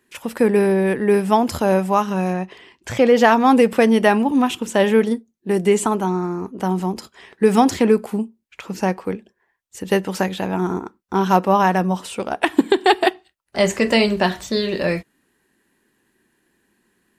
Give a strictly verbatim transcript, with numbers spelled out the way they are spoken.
Je trouve que le, le ventre, euh, voire euh, très légèrement des poignées d'amour, moi je trouve ça joli, le dessin d'un, d'un ventre. Le ventre et le cou, je trouve ça cool. C'est peut-être pour ça que j'avais un, un rapport à la morsure. Est-ce que t'as une partie... Euh...